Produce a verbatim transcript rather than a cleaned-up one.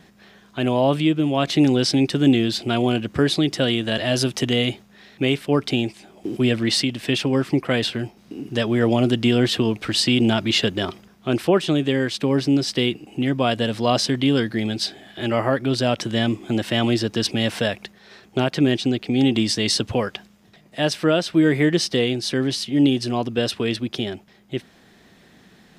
I know all of you have been watching and listening to the news, and I wanted to personally tell you that as of today, May fourteenth, we have received official word from Chrysler that we are one of the dealers who will proceed and not be shut down. Unfortunately, there are stores in the state nearby that have lost their dealer agreements, and our heart goes out to them and the families that this may affect, not to mention the communities they support. As for us, we are here to stay and service your needs in all the best ways we can. If